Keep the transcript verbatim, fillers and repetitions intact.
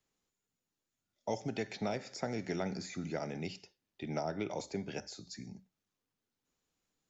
Auch mit der Kneifzange gelang es Juliane nicht, den Nagel aus dem Brett zu ziehen.